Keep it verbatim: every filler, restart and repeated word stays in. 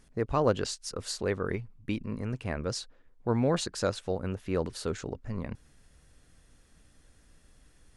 The apologists of slavery, beaten in the canvas, were more successful in the field of social opinion.